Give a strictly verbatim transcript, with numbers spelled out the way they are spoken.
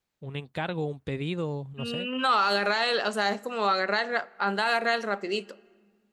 un encargo, un pedido, no sé. No, agarrar el, o sea, es como agarrar, andar a agarrar el rapidito.